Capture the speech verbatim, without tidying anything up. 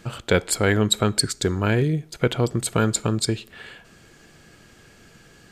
Ach, der zweiundzwanzigster Mai zweitausendzweiundzwanzig.